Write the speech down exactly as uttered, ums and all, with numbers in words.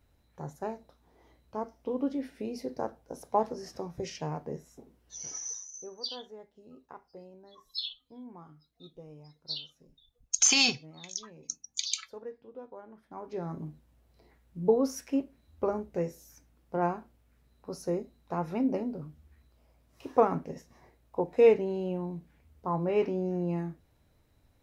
tá certo? Tá tudo difícil, tá, as portas estão fechadas. Eu vou trazer aqui apenas uma ideia para você. Sim. Ganhar dinheiro. Sobretudo agora no final de ano. Busque plantas para você tá vendendo. Que plantas? Coqueirinho, palmeirinha,